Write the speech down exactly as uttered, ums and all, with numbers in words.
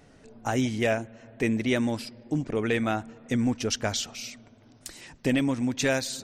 Ahí ya tendríamos un problema en muchos casos. Tenemos muchas